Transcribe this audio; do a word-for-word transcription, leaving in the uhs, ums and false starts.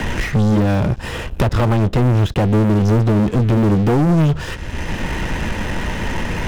puis euh, quatre-vingt-quinze jusqu'à deux mille dix deux mille douze.